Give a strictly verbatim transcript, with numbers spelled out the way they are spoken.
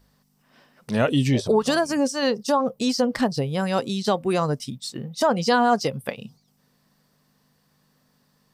你要依据什么？我觉得这个是就像医生看诊一样，要依照不一样的体质。像你现在要减肥，